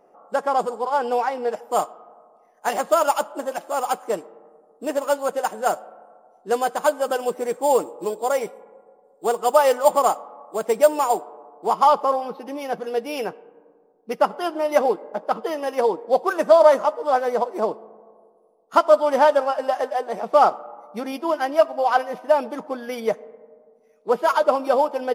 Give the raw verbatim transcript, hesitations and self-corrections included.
ذكر في القرآن نوعين من الحصار. الحصار مثل الحصار العسكري مثل غزوة الأحزاب، لما تحزب المشركون من قريش والقبائل الأخرى وتجمعوا وحاصروا المسلمين في المدينة بتخطيط من اليهود، التخطيط من اليهود، وكل ثورة يخططوا هذا اليهود، خططوا لهذا الحصار، يريدون أن يقضوا على الإسلام بالكلية. وساعدهم يهود